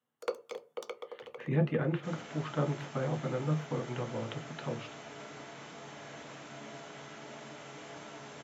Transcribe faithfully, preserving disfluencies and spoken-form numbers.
Sie hat die Anfangsbuchstaben zwei aufeinanderfolgender Worte vertauscht.